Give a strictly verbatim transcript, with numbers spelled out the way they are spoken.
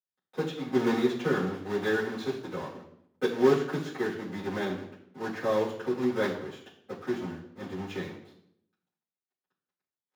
Such ignominious terms were there insisted on, that worse could scarcely be demanded, were Charles totally vanquished, a prisoner, and in chains.